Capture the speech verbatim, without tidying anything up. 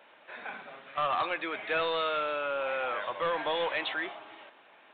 Uh, I'm gonna do a Della, a Berimbolo entry.